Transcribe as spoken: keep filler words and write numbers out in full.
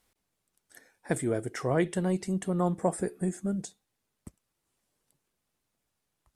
Have you ever tried donating to a non-profit movement?